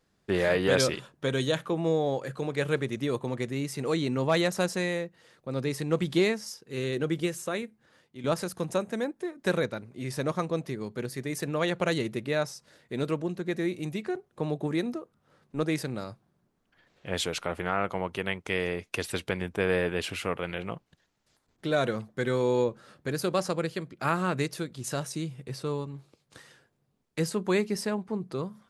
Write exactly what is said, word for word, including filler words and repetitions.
Sí, ahí ya Pero, sí. pero ya es como, es como que es repetitivo, es como que te dicen, oye, no vayas a ese, cuando te dicen no piques, eh, no piques side, y lo haces constantemente, te retan y se enojan contigo. Pero si te dicen no vayas para allá y te quedas en otro punto que te di- indican, como cubriendo, no te dicen nada. Eso es, que al final como quieren que, que estés pendiente de, de sus órdenes, ¿no? Claro, pero, pero eso pasa, por ejemplo. Ah, de hecho, quizás sí, eso, eso puede que sea un punto.